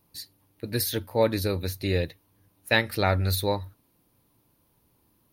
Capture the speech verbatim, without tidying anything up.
But this record is oversteered. Thanks, Loudnessor.